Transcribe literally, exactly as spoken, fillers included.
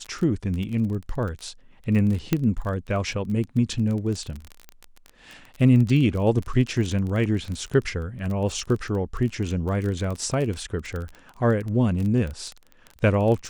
truth in the inward parts, and in the hidden part thou shalt make me to know wisdom. And indeed, all the preachers and writers in Scripture, and all scriptural preachers and writers outside of Scripture, are at one in this, that all